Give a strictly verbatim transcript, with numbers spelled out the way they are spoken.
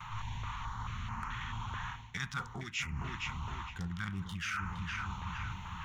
Это очень-очень, когда летишь, летишь, летишь.